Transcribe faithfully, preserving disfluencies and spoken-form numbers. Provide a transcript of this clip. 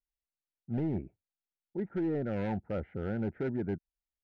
Me. We create our own pressure and attribute it